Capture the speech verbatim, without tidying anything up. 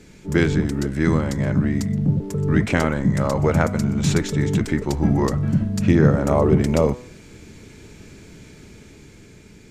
busy reviewing and re recounting uh, what happened in the sixties to people who were here and already know.